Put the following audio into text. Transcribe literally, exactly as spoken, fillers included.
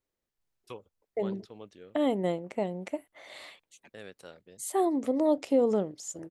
Manito. Hani, Manito mu diyor? aynen kanka. Evet abi. Sen bunu okuyor olur musun?